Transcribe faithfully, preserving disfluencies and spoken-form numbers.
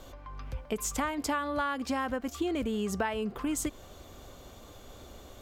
It's time to unlock job opportunities by increasing